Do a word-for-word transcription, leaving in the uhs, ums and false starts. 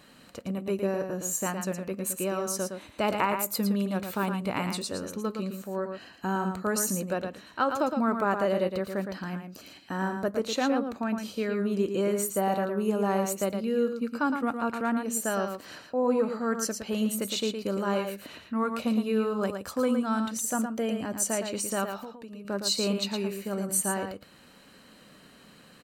in a bigger sense or in a bigger scale. So that adds to me not finding the answers I was looking for um, personally. But I'll talk more about that at a different time. Um, but the general point here really is that I realize that you, you can't outrun yourself or your hurts or pains that shape your life, nor can you like cling on to something outside yourself, hoping it will change how you feel inside.